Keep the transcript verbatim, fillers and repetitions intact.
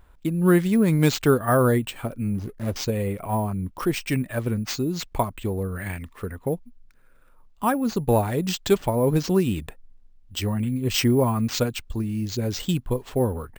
In reviewing Mister R H Hutton's essay on Christian Evidences, Popular and Critical, I was obliged to follow his lead, joining issue on such pleas as he put forward.